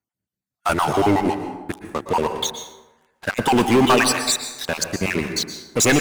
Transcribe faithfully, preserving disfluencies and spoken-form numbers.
Hän on hullu, Tervetullut jumaliseksi, säästi mielensä. Ja sen